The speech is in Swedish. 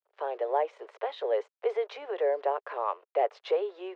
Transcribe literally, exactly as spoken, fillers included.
Find a licensed specialist, visit Juvederm dot com. That's J U